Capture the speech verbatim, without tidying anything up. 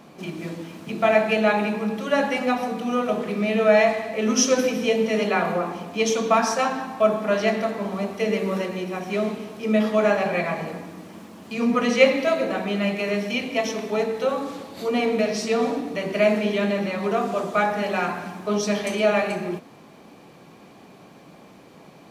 Y para que la agricultura tenga futuro, lo primero es el uso eficiente del agua, y eso pasa por proyectos como este de modernización y mejora de regadío. Y un proyecto que también hay que decir que ha supuesto una inversión de tres millones de euros por parte de la Consejería de Agricultura.